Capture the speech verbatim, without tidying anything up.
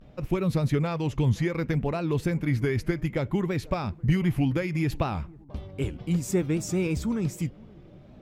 Fueron sancionados con cierre temporal los centros de estética Curve Spa, Beautiful Day Spa. El I C B C es una institución